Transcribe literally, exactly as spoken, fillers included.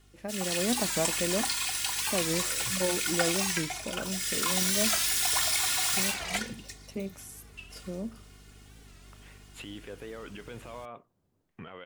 Mira, voy a pasártelo. Tal vez lo hayas visto. Dame un segundo. Texto. Sí, fíjate, yo, yo pensaba... A ver.